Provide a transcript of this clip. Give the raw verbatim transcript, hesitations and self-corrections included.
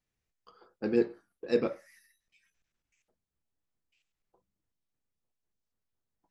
Eh ben, eh ben,